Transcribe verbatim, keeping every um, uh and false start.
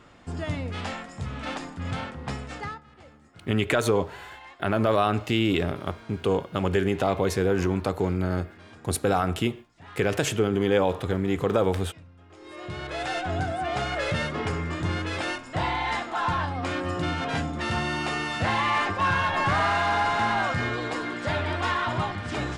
In ogni caso, andando avanti, appunto la modernità poi si è raggiunta con, con Spelunky, che in realtà è uscito nel duemilaotto, che non mi ricordavo fosse...